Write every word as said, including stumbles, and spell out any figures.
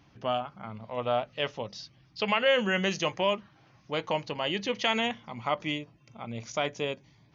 and other efforts. So my name remains John Paul. Welcome to my YouTube channel. I'm happy and excited